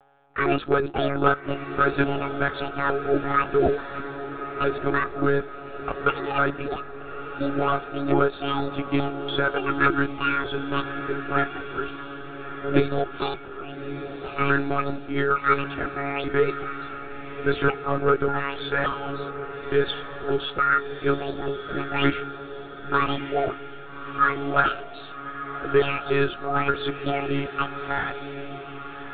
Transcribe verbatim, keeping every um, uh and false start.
I was once a elected president of Mexico, Obrador. Let's come up with a better idea. He wants the U S A to give seven hundred thousand Mexican workers legal pay to earn money here on a temporary basis. Mister Obrador says this will stop illegal immigration, not anymore, unless there is more security outside.